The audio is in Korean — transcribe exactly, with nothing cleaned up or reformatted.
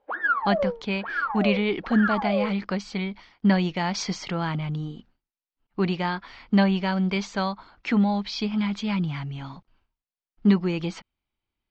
어떻게 우리를 본받아야 할 것을 너희가 스스로 아나니 우리가 너희 가운데서 규모 없이 행하지 아니하며 누구에게서